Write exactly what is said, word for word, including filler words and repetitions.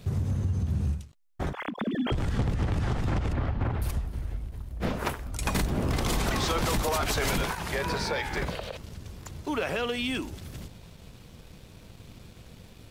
Circle collapse imminent. Get to safety. Who the hell are you?